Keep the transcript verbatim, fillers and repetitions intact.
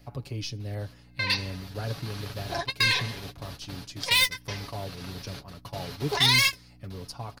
application there, and then right at the end of that application, it will prompt you to set up a phone call where you will jump on a call with me, and we'll talk